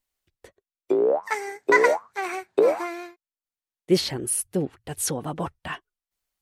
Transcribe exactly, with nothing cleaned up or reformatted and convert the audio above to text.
Det känns stort att sova borta.